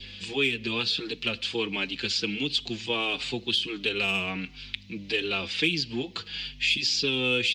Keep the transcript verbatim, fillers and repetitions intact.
voie de o astfel de platformă, adică să muți cumva focusul de la, de la Facebook și să, și